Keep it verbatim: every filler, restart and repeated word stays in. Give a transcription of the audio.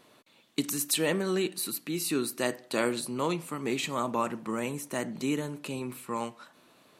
It's extremely suspicious that there's no information about the brains that didn't come from